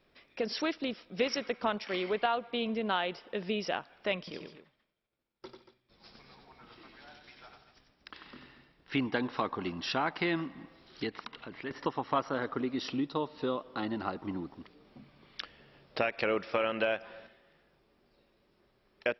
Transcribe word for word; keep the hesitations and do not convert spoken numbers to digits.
can swiftly visit the country without being denied a visa. Thank you. Vielen Dank, Frau Kollegin Schaake. Jetzt als letzter Verfasser Herr Kollege Schlüter für eineinhalb Minuten. Tack, herr ordförande. Jag